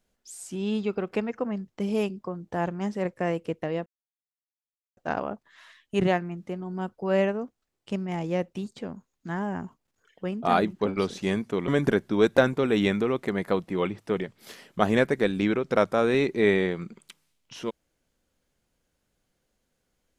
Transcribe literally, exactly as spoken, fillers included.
Sí, yo creo que me comenté en contarme acerca de que te había pasado y realmente no me acuerdo que me haya dicho nada. Cuéntame Ay, pues lo entonces. siento, me entretuve tanto leyendo lo que me cautivó la historia. Imagínate que el libro trata de, eh,